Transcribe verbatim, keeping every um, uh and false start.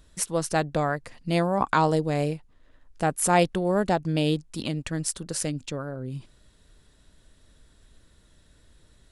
This was that dark, narrow alleyway, that side door that made the entrance to the sanctuary.